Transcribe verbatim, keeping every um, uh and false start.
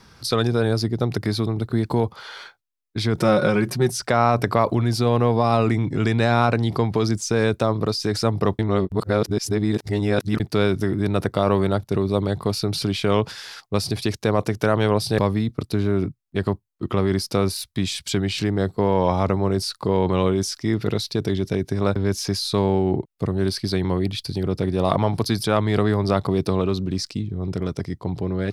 Celé ten jazyk je tam taky, jsou tam takový jako, že ta rytmická, taková unizónová, lin, lineární kompozice je tam prostě, jak jsem propínul, to je jedna taková rovina, kterou tam jako jsem slyšel vlastně v těch tématech, která mě vlastně baví, protože jako klavírista spíš přemýšlím jako harmonicko-melodicky prostě, takže tady tyhle věci jsou pro mě vždycky zajímavé, když to někdo tak dělá. A mám pocit, že třeba Mírovi Honzákovi je tohle dost blízký, že on takhle taky komponuje.